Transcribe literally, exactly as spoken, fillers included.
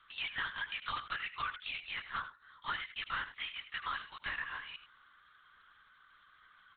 یہ لاکھاں کے طور پر ریکارڈ کیا گیا تھا اور اس کے بعد سے استعمال ہوتا رہا ہے.